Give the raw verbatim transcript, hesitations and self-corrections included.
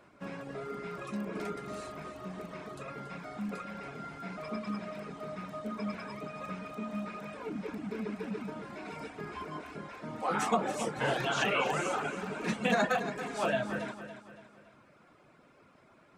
Wow. Nice. Whatever.